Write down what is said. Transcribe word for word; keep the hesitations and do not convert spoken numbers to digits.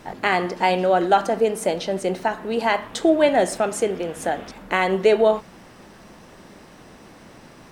And I know a lot of Vincentians. In fact, we had two winners from Saint Vincent, and they were